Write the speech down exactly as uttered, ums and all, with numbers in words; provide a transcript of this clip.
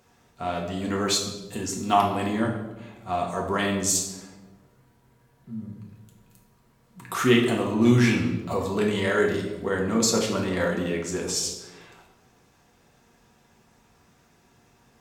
Uh, the universe is non-linear. Uh, our brains create an illusion of linearity where no such linearity exists.